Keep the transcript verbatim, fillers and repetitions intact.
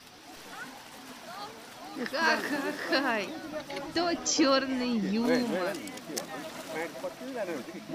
Ха-ха-ха, то черный юмор.